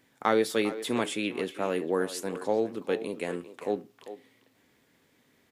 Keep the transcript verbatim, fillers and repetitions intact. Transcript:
Obviously, too much heat is probably worse than cold, but again, cold